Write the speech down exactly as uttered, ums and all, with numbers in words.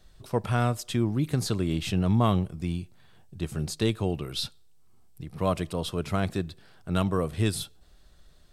for paths to reconciliation among the different stakeholders. The project also attracted a number of his